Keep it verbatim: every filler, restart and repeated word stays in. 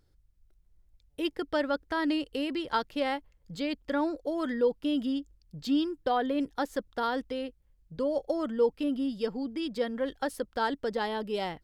इक प्रवक्ता ने एह् बी आखेआ ऐ जे त्र'ऊं होर लोकें गी जीन टौलेन अस्पताल ते दो होर लोकें गी यहूदी जनरल अस्पताल पजाया गेआ ऐ।